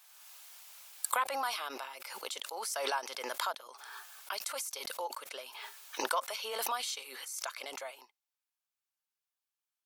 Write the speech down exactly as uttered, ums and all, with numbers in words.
Grabbing my handbag, which had also landed in the puddle, I twisted awkwardly and got the heel of my shoe stuck in a drain.